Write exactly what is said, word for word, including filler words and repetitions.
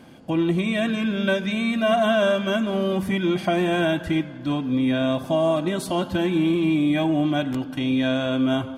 قل هي للذين آمنوا في الحياة الدنيا خالصة يوم القيامة